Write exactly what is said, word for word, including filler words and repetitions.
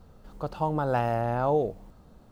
ก็ท่องมาแล้ว